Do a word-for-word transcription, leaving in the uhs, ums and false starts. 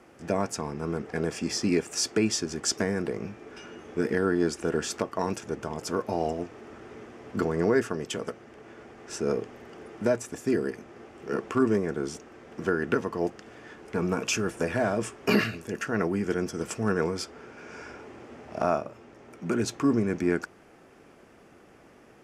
dots on them, and, and if you see if the space is expanding, the areas that are stuck onto the dots are all going away from each other. So that's the theory. Uh, proving it is very difficult, and I'm not sure if they have. They're trying to weave it into the formulas, uh, but it's proving to be a